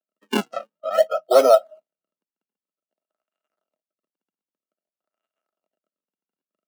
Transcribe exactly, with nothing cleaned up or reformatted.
¿te acuerdas?